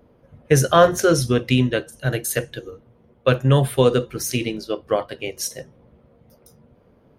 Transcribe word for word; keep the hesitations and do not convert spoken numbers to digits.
His answers were deemed unacceptable, but no further proceedings were brought against him.